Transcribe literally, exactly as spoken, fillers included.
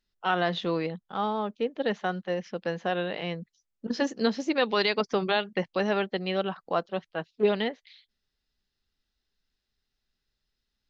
A la lluvia. Oh, qué interesante eso, pensar en... No sé, si- no sé si me podría acostumbrar después de haber tenido las cuatro estaciones.